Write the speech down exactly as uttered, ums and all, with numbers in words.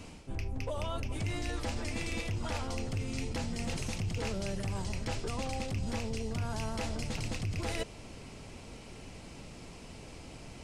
Forgive me my weakness, but I don't know why.